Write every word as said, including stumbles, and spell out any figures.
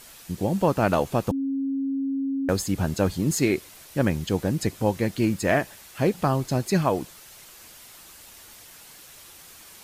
廣播大樓發動有視頻就顯示一名做緊直播嘅記者喺爆炸之後